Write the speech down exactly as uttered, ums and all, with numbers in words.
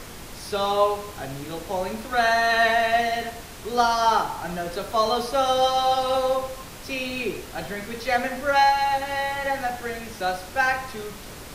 So, a needle pulling thread. La, a note to follow. So, tea, a drink with jam and bread. And that brings us back to